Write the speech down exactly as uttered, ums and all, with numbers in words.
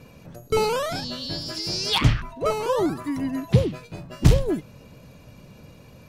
Yeah! Woohoo!